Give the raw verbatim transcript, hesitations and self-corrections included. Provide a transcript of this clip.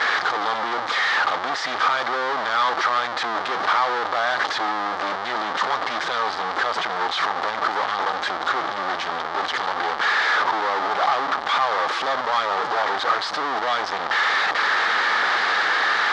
Columbia. Uh, we see Hydro now trying to get power back to the nearly twenty thousand customers from Vancouver Island to Kootenay region of British Columbia who are without power. Flood waters are still rising.